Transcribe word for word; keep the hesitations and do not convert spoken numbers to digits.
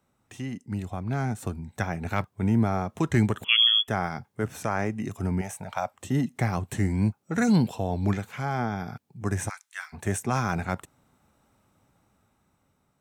ที่มีความน่าสนใจนะครับวันนี้มาพูดถึงบทความจากเว็บไซต์ The Economist นะครับที่กล่าวถึงเรื่องของมูลค่าบริษัทอย่าง Tesla นะครับ